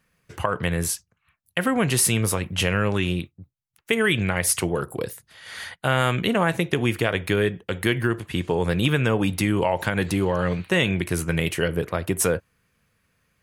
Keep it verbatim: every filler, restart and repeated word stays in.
department is everyone just seems like generally very nice to work with. Um, you know, I think that we've got a good a good group of people. And even though we do all kind of do our own thing because of the nature of it, like it's a